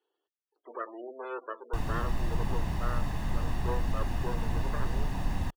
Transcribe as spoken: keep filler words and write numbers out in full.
tu camino, paso por paso, uno por paso, la respuesta, por nosotros también.